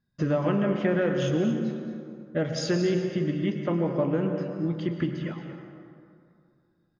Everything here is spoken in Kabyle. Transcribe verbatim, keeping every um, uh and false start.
Daɣen, amek ara rzunt ar tsanayt tilellit tamuḍḍalant Wikipidya.